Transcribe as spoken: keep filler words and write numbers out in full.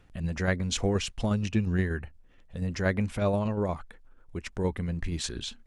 And the dragon's horse plunged and reared, and the dragon fell on a rock, which broke him in pieces.